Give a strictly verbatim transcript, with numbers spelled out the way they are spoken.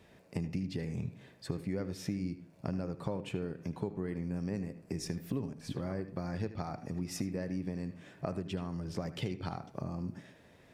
and DJing. So if you ever see another culture incorporating them in it, it's influenced, right, by hip hop. And we see that even in other genres like K-pop. Um,